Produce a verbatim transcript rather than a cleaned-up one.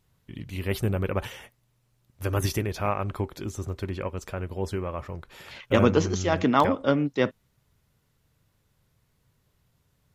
die rechnen damit, aber wenn man sich den Etat anguckt, ist das natürlich auch jetzt keine große Überraschung. Ja, ähm, aber das ist ja genau ja. Ähm, der